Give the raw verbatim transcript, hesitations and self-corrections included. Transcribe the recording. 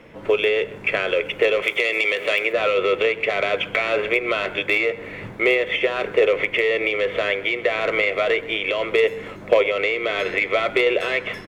پل کلاک، ترافیک نیمه سنگین در آزادراه کرج قزوین، محدوده مهرشهر ترافیک نیمه سنگین در محور ایلام به پایانه مرزی و بالعکس.